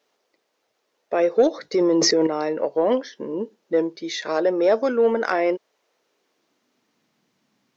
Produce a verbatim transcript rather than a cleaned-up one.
Bei hochdimensionalen Orangen nimmt die Schale mehr Volumen ein.